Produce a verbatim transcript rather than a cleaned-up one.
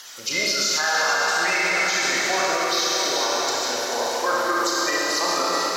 But Jesus had about three, actually four groups, four, four, four groups of people. Some of them